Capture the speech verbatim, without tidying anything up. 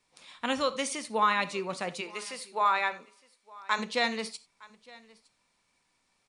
And I thought, this is why I do what I do. This is why I'm, I'm a journalist.